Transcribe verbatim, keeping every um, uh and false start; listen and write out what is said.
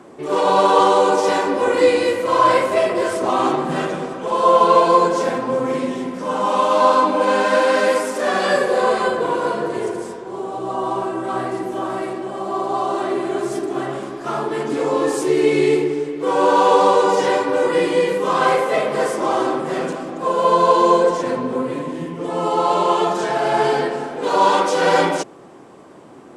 Go, Jamboree, five fingers, one hand. Go, Jamboree, come, let's tell the world it's all right and fine, lawyers and mine. Come and you'll see. Go, Jamboree, five fingers, one hand. Go, Jamboree, not ten, not ten.